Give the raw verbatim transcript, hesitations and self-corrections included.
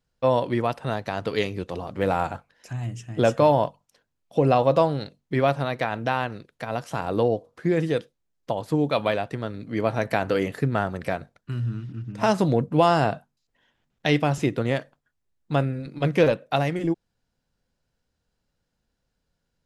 ก็วิวัฒนาการตัวเองอยู่ตลอดเวลาใช่ใช่ใช่แล้วก็คนเราก็ต้องวิวัฒนาการด้านการรักษาโรคเพื่อที่จะต่อสู้กับไวรัสที่มันวิวัฒนาการตัวเองขึ้นมาเหมือนกันอือหืออือหือถ้าสมมุติว่าไอ้ปรสิตตัวเนี้ยมันมันเกิดอะไรไม่รู้